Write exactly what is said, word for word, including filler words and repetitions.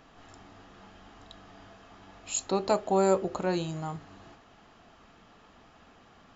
что такое украина